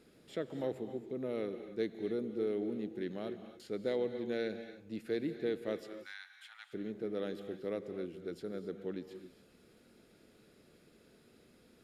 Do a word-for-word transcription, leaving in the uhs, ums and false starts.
așa cum au făcut până de curând unii primari, să dea ordine diferite față de cele primite de la inspectoratele județene de poliție.